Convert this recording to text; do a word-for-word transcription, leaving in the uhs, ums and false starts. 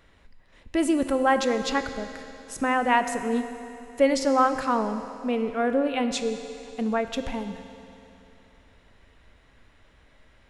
Busy with the ledger and checkbook, smiled absently, finished a long column, made an orderly entry, and wiped her pen.